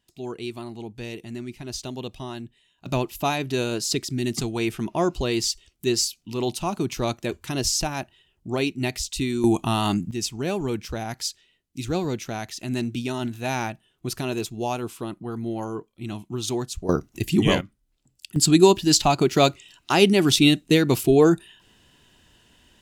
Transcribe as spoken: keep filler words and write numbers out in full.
explore Avon a little bit, and then we kind of stumbled upon, about five to six minutes away from our place, this little taco truck that kind of sat right next to um, this railroad tracks, these railroad tracks, and then beyond that was kind of this waterfront where more, you know, resorts were, if you will. Yeah. And so we go up to this taco truck. I had never seen it there before.